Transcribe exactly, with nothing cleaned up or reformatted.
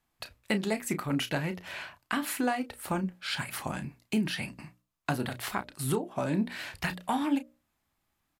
In Lexikon steht Afleit von Scheifhollen in Schenken. Also das Fahrt so hollen, dat ordentlich